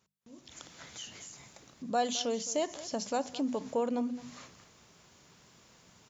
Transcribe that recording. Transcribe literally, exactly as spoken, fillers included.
большой сет со сладким попкорном